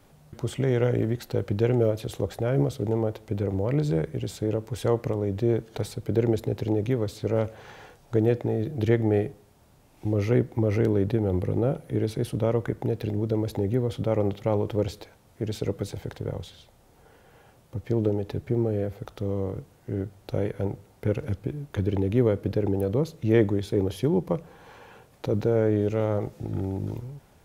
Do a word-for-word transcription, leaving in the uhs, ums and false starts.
Pūslė yra, įvyksta epidermio atsisluoksniavimas, vadinama epidermolizė, ir jis yra pusiau pralaidi, tas epidermis net ir negyvas, yra ganėtinai drėgmiai mažai, mažai laidi membrana ir jisai sudaro, kaip net ir būdamas negyvas, sudaro natūralų tvarstį ir jis yra pats efektyviausias. Papildomi tepimai efekto tai, per, kad ir negyvą epidermį neduos, jeigu jisai nusilupa, tada yra mm,